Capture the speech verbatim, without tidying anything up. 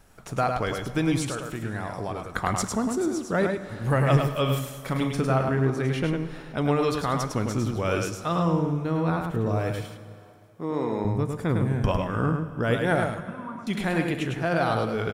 to that place, but then you start figuring out a lot of the consequences, right, right. Of, of coming to that realization. And one of those consequences was, oh, no afterlife. Oh, that's kind of a bummer, right? Yeah. You kind of get your head out of it.